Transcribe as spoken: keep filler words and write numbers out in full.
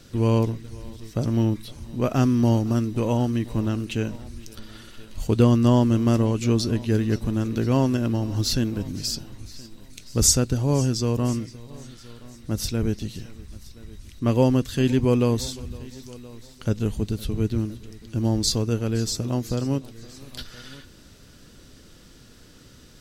بار فرمود و اما من دعا می کنم که خدا نام مرا جزء گریه کنندگان امام حسین بنویسه و صدها هزاران مطلب دیگه. مقامت خیلی بالاست، قدر خودتو بدون. امام صادق علیه السلام فرمود